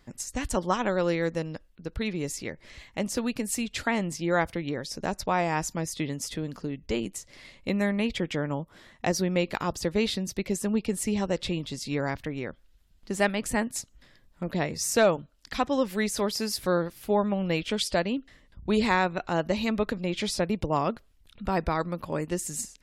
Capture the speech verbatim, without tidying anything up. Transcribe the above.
That's, that's a lot earlier than the previous year. And so we can see trends year after year. So that's why I ask my students to include dates in their nature journal as we make observations, because then we can see how that changes year after year. Does that make sense? Okay, so a couple of resources for formal nature study. We have uh, the Handbook of Nature Study blog by Barb McCoy. This is